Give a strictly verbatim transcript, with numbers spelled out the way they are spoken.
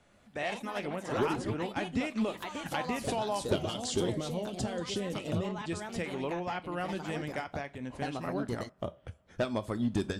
bad. It's not like I went to the hospital. I did look. I did fall off the box, broke my whole entire shin, and then just take a little lap around the gym and got back in and finished my workout. That motherfucker, you did that